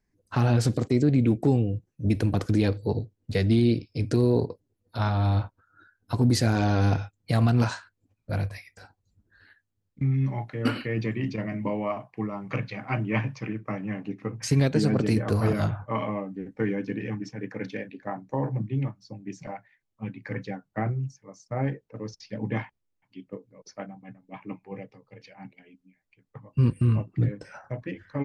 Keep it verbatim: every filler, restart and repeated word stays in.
hal-hal seperti itu didukung di tempat kerjaku. Jadi itu uh, aku bisa nyaman lah, ibaratnya gitu. Hmm, oke oke. Jadi jangan bawa pulang kerjaan ya ceritanya gitu. Singkatnya ya, seperti itu. Ya, uh, uh, gitu ya. Jadi yang bisa dikerjain di kantor, mending langsung bisa uh, dikerjakan selesai. Terus ya udah gitu, nggak usah nambah-nambah lembur atau kerjaan lainnya gitu. Mm-hmm. Oke. Okay. Tapi kalau